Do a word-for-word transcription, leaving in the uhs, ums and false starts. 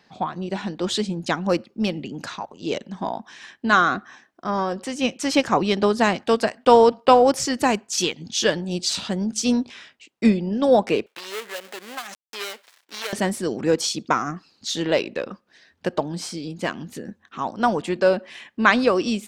哇，你的很多事情将会面临考验齁。那呃，这件这些考验都在都在都都是在检证你曾经允诺给别人的那些一二三四五六七八之类的的东西，这样子。好，那我觉得蛮有意思